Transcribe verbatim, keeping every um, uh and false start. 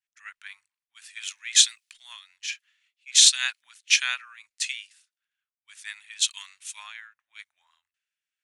dripping with his recent plunge, he sat with chattering teeth within his unfired wigwam.